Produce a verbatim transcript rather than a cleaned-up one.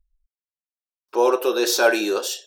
Porto de Sarios